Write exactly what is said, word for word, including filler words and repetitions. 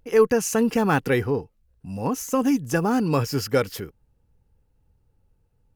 एउटा सङ्ख्या मात्रै हो। म सधैँ जवान महसुस गर्छु।